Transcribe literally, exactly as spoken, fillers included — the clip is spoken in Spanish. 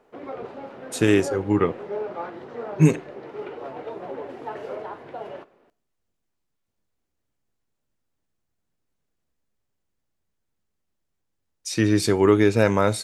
Sí, seguro. Sí, sí, seguro que es además